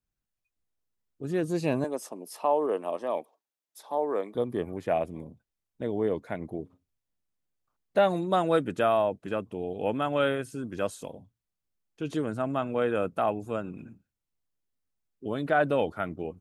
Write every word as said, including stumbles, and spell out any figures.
我记得之前那个什么超人好像有超人跟蝙蝠侠什么那个我也有看过，但漫威比较比较多，我漫威是比较熟，就基本上漫威的大部分我应该都有看过。